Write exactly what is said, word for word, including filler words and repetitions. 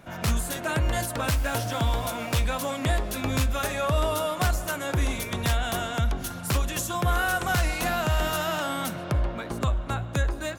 Дусы танец под дождем, никого нет, и мы вдвоем. Останови меня, сводишь с ума моя. Мои слов на ты, ты,